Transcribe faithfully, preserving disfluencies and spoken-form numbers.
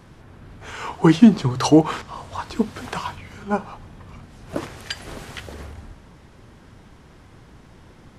我一扭头，我就被打晕了。